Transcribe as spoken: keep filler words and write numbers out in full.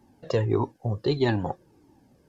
Ces matériaux ont également